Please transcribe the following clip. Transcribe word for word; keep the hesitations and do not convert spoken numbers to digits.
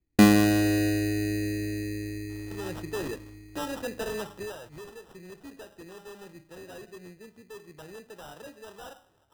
Todo es en terrenos privados. Y eso significa que no podemos disponer ahí de ningún tipo de equipamiento para resguardar